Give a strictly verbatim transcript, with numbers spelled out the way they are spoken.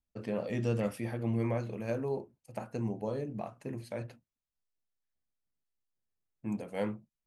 قلت له ايه ده ده في حاجة مهمة عايز اقولها له، فتحت الموبايل بعت له في ساعتها. انت فاهم.